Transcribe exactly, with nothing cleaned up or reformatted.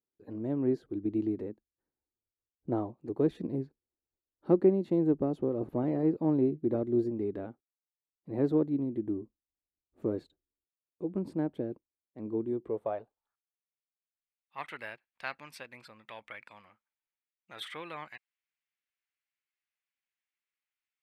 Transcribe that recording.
and memories will be deleted. Now, the question is, how can you change the password of My Eyes Only without losing data? And here's what you need to do. First, open Snapchat and go to your profile. After that, tap on Settings on the top right corner. Now scroll down and